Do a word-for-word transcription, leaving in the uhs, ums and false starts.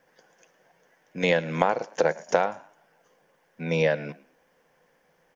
Ni en mar tractar, ni en